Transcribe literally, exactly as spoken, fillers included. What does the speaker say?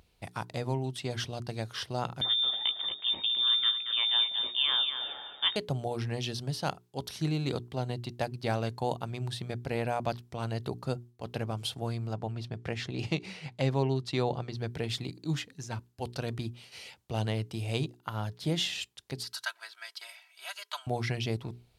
A evolúcia šla tak, jak šla. Je to možné, že sme sa odchýlili od planéty tak ďaleko a my musíme prerábať planétu k potrebám svojim, lebo my sme prešli evolúciou a my sme prešli už za potreby planéty, hej. A tiež, keď si to tak vezmete, jak je to možné, že je tu